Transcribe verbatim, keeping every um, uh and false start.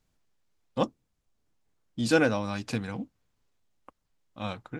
어? 이전에 나온 아이템이라고? 아, 그래?